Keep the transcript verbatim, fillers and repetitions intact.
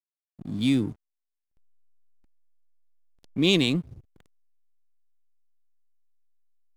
you. Meaning,